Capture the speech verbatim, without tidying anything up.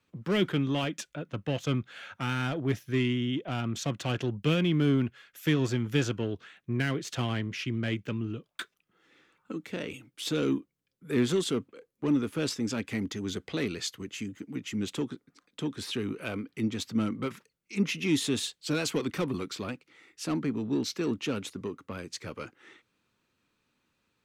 broken light at the bottom uh, with the um, subtitle, Bernie Moon Feels Invisible. Now it's time she made them look. Okay, so there's also one of the first things I came to was a playlist, which you which you must talk talk us through um, in just a moment. But introduce us. So that's what the cover looks like. Some people will still judge the book by its cover.